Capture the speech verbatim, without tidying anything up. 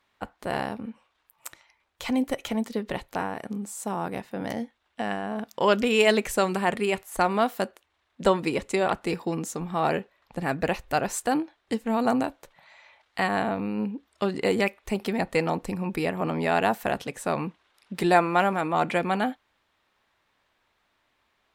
att uh, kan, inte, kan inte du berätta en saga för mig? Uh, och det är liksom det här retsamma, för att de vet ju att det är hon som har den här berättarrösten i förhållandet. Um, och jag, jag tänker mig att det är någonting hon ber honom göra för att liksom glömma de här mardrömmarna.